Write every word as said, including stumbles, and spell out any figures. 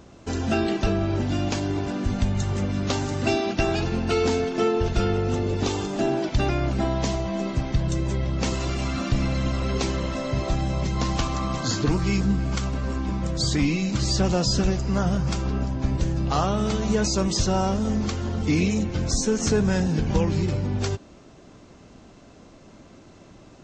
S drugim si sada sretna, a ja sam sam i srce me boli.